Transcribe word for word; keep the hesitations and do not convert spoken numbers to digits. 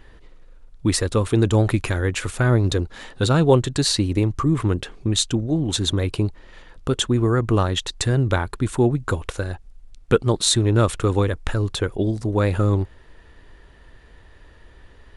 We set off in the donkey carriage for Farringdon, as I wanted to see the improvement Mister Wools is making, but we were obliged to turn back before we got there, but not soon enough to avoid a pelter all the way home.